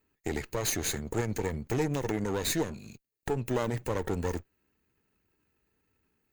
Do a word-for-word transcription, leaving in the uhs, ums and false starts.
El espacio se encuentra en plena renovación, con planes para convertir